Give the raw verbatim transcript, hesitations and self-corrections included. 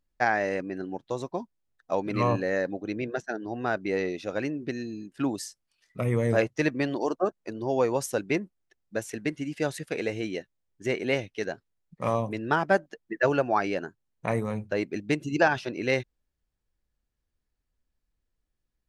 من المرتزقه او من اه. المجرمين مثلا ان هم بي- شغالين بالفلوس، ايوه ايوه. فيطلب منه اوردر ان هو يوصل بنت، بس البنت دي فيها صفه الهيه زي اله كده، اه. من معبد لدوله معينه. ايوه ايوه. طيب البنت دي بقى عشان اله